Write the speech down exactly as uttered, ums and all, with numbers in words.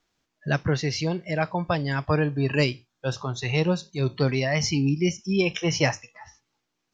La procesión era acompañada por el virrey, los consejeros y autoridades civiles y eclesiásticas.